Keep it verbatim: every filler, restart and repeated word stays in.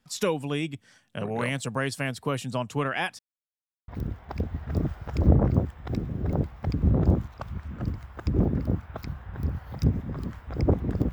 Stove League, uh, where we answer Braves fans' questions on Twitter at